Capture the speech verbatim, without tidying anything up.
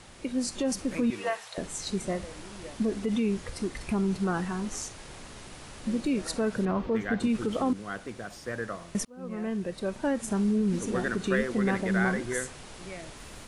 It was just before you left us, she said, that the Duke took to coming to my house. The Duke spoken of was the Duke of Om. I think I've said it all. As well yeah. remember to have heard some rumours so about the Duke and Mother Monks. Yeah.